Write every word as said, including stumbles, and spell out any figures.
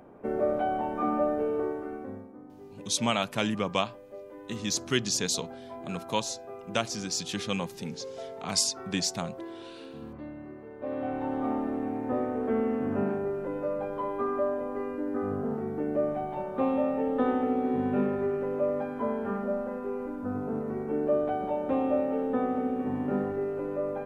Usman Alkali Baba, his predecessor. And of course, that is the situation of things as they stand.